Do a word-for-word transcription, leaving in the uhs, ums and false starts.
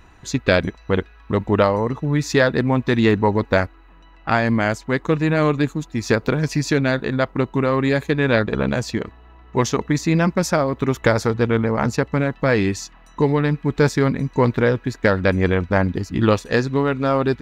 universitario, fue procurador judicial en Montería y Bogotá. Además, fue coordinador de justicia transicional en la Procuraduría General de la Nación. Por su oficina han pasado otros casos de relevancia para el país, como la imputación en contra del fiscal Daniel Hernández y los exgobernadores